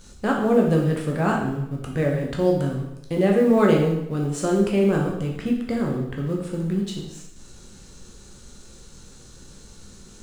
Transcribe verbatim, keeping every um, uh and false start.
Not one of them had forgotten what the bear had told them, and every morning when the sun came out, they peeped down to look for the beeches.